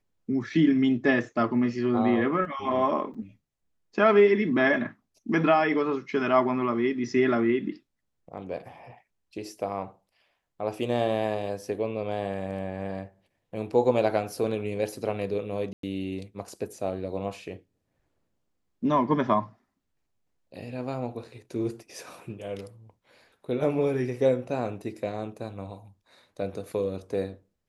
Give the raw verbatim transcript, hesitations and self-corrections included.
un film in testa, come si suol Ah, dire, ok. però se la vedi bene, vedrai cosa succederà quando la vedi, se la vedi. Vabbè, ci sta. Alla fine, secondo me, è un po' come la canzone L'universo tra noi noi di Max Pezzali, la conosci? No, come fa? Eravamo quel che tutti sognano, quell'amore che i cantanti cantano, tanto forte.